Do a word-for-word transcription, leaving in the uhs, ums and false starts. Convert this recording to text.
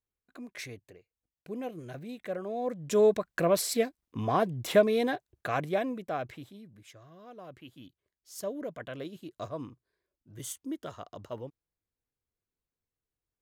अस्माकं क्षेत्रे पुनर्नवीकरणोर्जोपक्रमस्य माध्यमेन कार्यान्विताभिः विशालाभिः सौरपटलैः अहं विस्मितः अभवम्।